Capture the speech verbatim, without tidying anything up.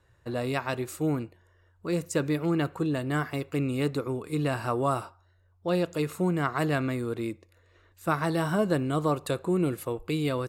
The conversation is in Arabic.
لا يعرفون ويتبعون كل ناعق يدعو إلى هواه ويقفون على ما يريد. فعلى هذا النظر تكون الفوقية